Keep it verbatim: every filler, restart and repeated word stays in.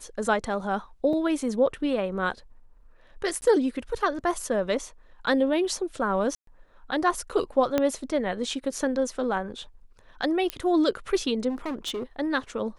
that, as I tell her, always is what we aim at. But still you could put out the best service, and arrange some flowers, and ask cook what there is for dinner that she could send us for lunch, and make it all look pretty and impromptu and natural.